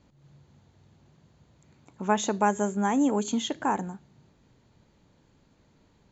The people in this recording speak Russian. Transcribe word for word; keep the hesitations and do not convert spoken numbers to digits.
ваша база знаний очень шикарно